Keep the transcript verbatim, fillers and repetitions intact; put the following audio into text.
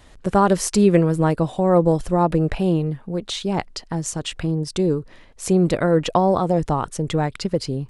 The thought of Stephen was like a horrible throbbing pain, which yet, as such pains do, seemed to urge all other thoughts into activity.